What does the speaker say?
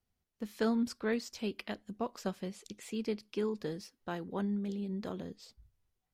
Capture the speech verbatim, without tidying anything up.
The film's gross take at the box office exceeded Gilda's by one million dollars.